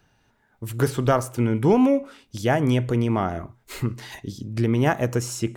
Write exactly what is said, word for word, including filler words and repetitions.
В Государственную Думу я не понимаю. Для меня это сек...